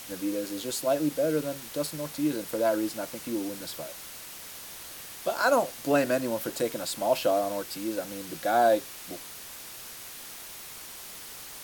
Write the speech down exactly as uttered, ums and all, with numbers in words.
Benavidez is just slightly better than Dustin Ortiz, and for that reason, I think he will win this fight. But I don't blame anyone for taking a small shot on Ortiz. I mean, the guy